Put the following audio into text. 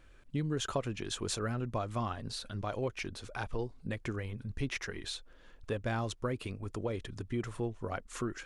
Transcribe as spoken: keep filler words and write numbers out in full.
Numerous cottages were surrounded by vines and by orchards of apple, nectarine and peach trees, their boughs breaking with the weight of the beautiful ripe fruit.